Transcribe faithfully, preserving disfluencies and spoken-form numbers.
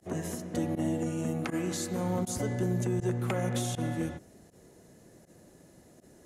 With dignity and grace, now I'm slipping through the cracks of your